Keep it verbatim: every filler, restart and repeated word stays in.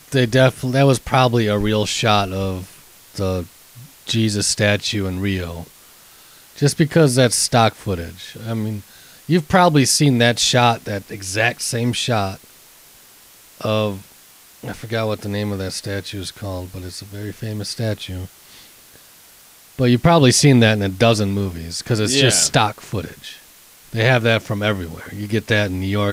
they definitely that was probably a real shot of the Jesus statue in Rio, just because that's stock footage. I mean, you've probably seen that shot, that exact same shot of, I forgot what the name of that statue is called, but it's a very famous statue. But you've probably seen that in a dozen movies because it's yeah. just stock footage. They have that from everywhere. You get that in New York.